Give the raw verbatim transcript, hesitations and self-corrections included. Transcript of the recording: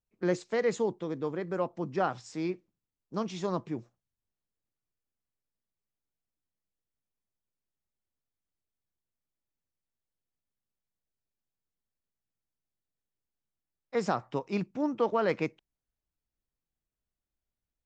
le sfere sotto che dovrebbero appoggiarsi non ci sono più. Esatto, il punto qual è che